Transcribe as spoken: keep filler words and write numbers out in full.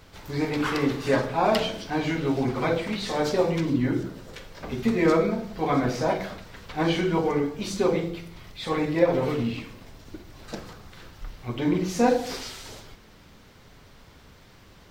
Vous avez créé Tiers Âge, un jeu de rôle gratuit sur la Terre du Milieu, et Tédéum pour un massacre, un jeu de rôle historique sur les guerres de religion. En deux mille sept,